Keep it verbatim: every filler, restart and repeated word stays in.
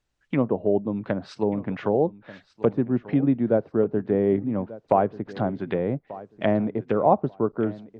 you know, to hold them kind of slow and controlled, but to repeatedly do that throughout their day, you know, five, six times a day. And if they're office workers,